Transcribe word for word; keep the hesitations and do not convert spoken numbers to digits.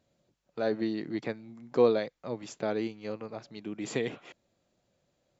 like we we can go like oh we studying you all don't ask me do this eh